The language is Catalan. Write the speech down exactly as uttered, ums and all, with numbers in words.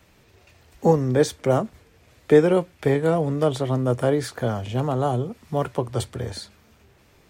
Un vespre, Pedro pega un dels arrendataris que, ja malalt, mor poc després.